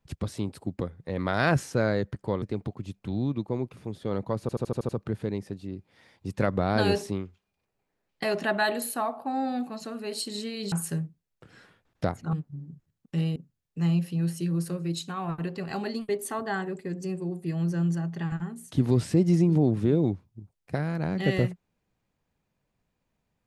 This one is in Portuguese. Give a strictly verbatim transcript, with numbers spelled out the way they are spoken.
Tipo assim, desculpa, é massa, é picolé, tem um pouco de tudo, como que funciona? Qual a sua, sua- sua- sua preferência de, de Não, trabalho, eu, assim? é, eu trabalho só com, com sorvete de de massa. Tá. São, é, né, enfim, eu sirvo o sorvete na hora. Eu tenho, é uma linha de saudável que eu desenvolvi uns anos atrás. Que você E, desenvolveu? Caraca, tá. é,